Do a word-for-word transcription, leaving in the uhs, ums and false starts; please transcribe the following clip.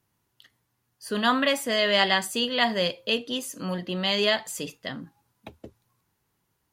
Su nombre se debe a las siglas de X Multimedia System.